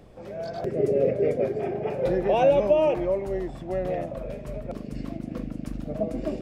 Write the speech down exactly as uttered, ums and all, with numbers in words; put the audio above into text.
All aboard! We always wear a...